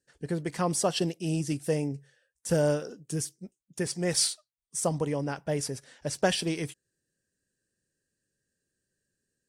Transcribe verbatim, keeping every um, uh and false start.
because it becomes such an easy thing to dis- dismiss somebody on that basis, especially if